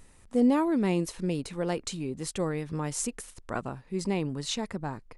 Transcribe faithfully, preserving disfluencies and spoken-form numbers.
There now remains for me to relate to you the story of my sixth brother, whose name was Schacabac.